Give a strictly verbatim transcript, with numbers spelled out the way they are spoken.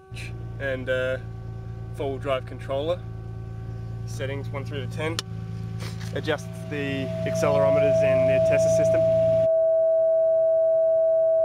and uh, four-wheel drive controller. Settings one through to ten. Adjusts the accelerometers in the Tessa system.